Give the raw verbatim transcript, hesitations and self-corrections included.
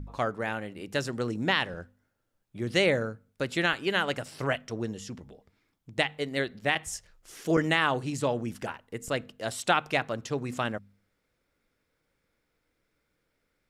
card round, and it doesn't really matter. You're there, but you're not you're not like a threat to win the Super Bowl. That and there that's for now, he's all we've got. It's like a stopgap until we find a